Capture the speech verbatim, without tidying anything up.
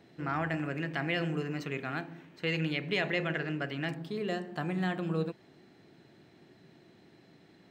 மாவட்டங்கள் பார்த்திங்கன்னா தமிழகம் முழுவதுமே சொல்லியிருக்காங்க. ஸோ இதுக்கு நீங்கள் எப்படி அப்ளை பண்ணுறதுன்னு பார்த்தீங்கன்னா கீழே தமிழ்நாடு முழுவதும்